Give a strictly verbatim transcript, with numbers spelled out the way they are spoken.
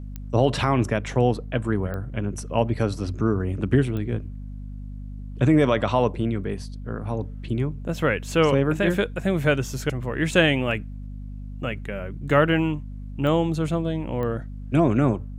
The whole town's got trolls everywhere, and it's all because of this brewery. The beer's really good. I think they have like a jalapeno based or jalapeno. That's right. So I think, I think we've had this discussion before. You're saying like like uh, garden gnomes or something, or no, no,